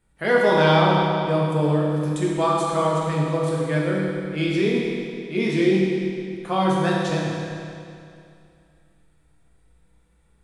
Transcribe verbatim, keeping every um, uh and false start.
Careful now, yelled Fuller as the two boxcars came closer together. Easy, easy. Cars met gently.